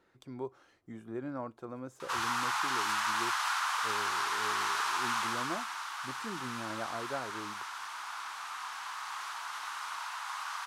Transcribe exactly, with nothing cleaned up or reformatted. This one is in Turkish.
Kim bu yüzlerin ortalaması alınmasıyla ilgili e, e, uygulama bütün dünyaya ayrı ayrı uygulama.